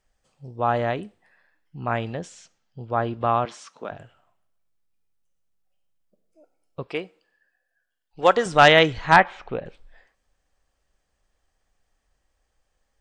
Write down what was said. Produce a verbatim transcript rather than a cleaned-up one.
yi minus y bar square. Okay, what is yi hat square?